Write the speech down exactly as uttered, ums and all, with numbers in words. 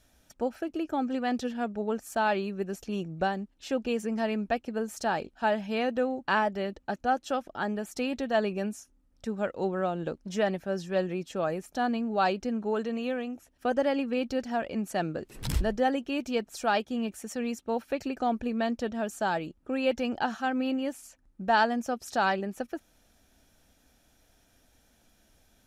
perfectly complemented her bold sari with a sleek bun, showcasing her impeccable style. Her hairdo added a touch of understated elegance to her overall look. Jennifer's jewelry choice, stunning white and golden earrings, further elevated her ensemble. The delicate yet striking accessories perfectly complemented her sari, creating a harmonious balance of style and sophistication.